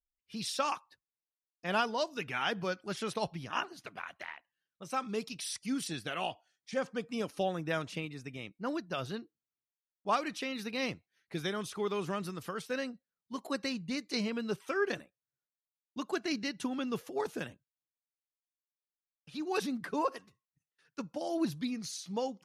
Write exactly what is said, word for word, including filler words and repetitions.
he sucked. And I love the guy, but let's just all be honest about that. Let's not make excuses that, oh, Jeff McNeil falling down changes the game. No, it doesn't. Why would it change the game? Because they don't score those runs in the first inning? Look what they did to him in the third inning. Look what they did to him in the fourth inning. He wasn't good. The ball was being smoked